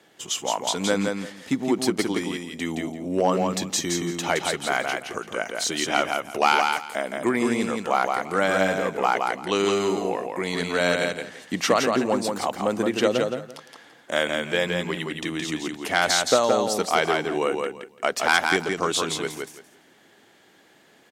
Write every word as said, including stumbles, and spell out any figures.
swamps, and then, then people would typically do one to two types of magic per deck. So you'd have black and green, or black and red, or black and blue, or green and red. And you'd try to do ones that complemented each other. And then what you would do is you would cast spells that either would attack the other person with